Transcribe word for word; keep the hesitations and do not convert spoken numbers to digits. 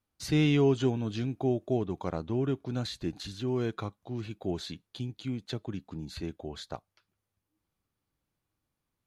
西洋上の巡航高度から動力なしで地上へ滑空飛行し、緊急着陸に成功した。